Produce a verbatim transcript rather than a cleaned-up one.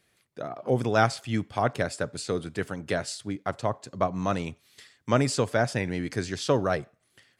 uh, over the last few podcast episodes with different guests, we I've talked about money. Money's so fascinating to me because you're so right.